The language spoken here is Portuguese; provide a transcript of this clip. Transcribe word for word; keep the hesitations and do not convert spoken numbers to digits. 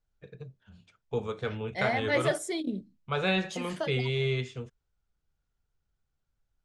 O povo aqui é muito É, mas carnívoro. assim, Mas aí a gente te come um fa- peixe, um